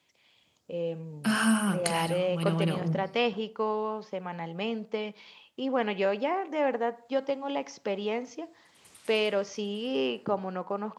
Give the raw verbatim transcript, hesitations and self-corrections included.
em, Ah, crear claro. eh, Bueno, bueno, contenido un estratégico semanalmente. Y bueno, yo ya de verdad, yo tengo la experiencia, pero sí, como no conozco